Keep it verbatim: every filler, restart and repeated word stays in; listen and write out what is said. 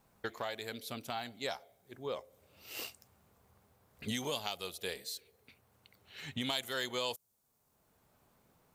Your cry to him sometime? Yeah, it will. You will have those days. You might very well